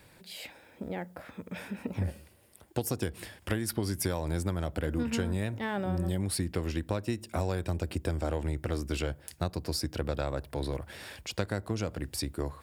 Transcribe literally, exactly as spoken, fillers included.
nejak... V podstate predispozícia ale neznamená predurčenie. Mm-hmm. Áno, áno. Nemusí to vždy platiť, ale je tam taký ten varovný prst, že na toto si treba dávať pozor. Čo taká koža pri psíkoch?